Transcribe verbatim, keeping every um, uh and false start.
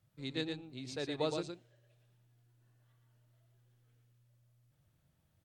He didn't. He said he wasn't.